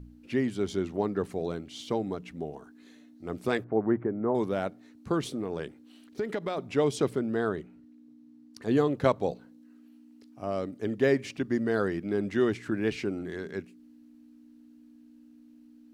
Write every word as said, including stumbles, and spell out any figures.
Jesus is wonderful and so much more. And I'm thankful we can know that personally. Think about Joseph and Mary, a young couple, uh, engaged to be married. And in Jewish tradition, it,